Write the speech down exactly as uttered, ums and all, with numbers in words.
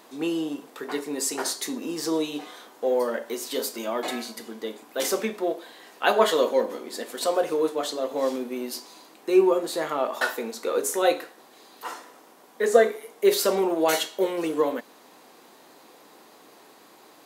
me predicting the Saints too easily, or it's just they are too easy to predict. Like some people, I watch a lot of horror movies, and for somebody who always watches a lot of horror movies, they will understand how, how things go. It's like, it's like if someone would watch only romance.